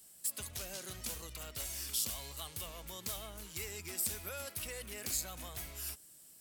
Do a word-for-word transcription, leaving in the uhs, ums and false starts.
ыстық бәрін құртады, жалғанда мына егесіп өткен ер жаман.